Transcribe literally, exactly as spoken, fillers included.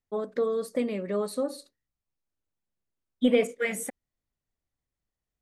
todos tenebrosos y después